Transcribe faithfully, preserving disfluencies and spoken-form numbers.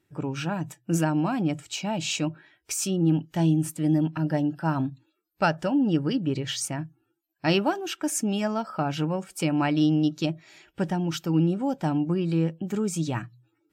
Кружат, заманят в чащу к синим таинственным огонькам. Потом не выберешься. А Иванушка смело хаживал в те малинники, потому что у него там были друзья.